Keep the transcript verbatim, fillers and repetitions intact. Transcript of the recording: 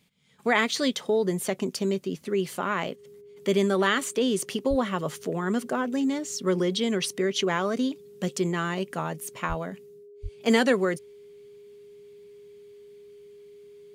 We're actually told in Second Timothy three five that in the last days, people will have a form of godliness, religion, or spirituality, but deny God's power. In other words,